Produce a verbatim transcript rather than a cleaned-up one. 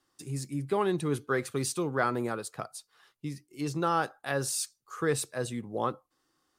he's he's going into his breaks, but he's still rounding out his cuts. He's he's not as crisp as you'd want.